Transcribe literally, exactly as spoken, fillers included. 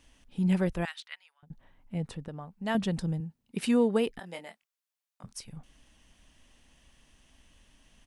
"He never thrashed anyone," answered the monk. "Now, gentlemen, if you will wait a minute, I'll tell you."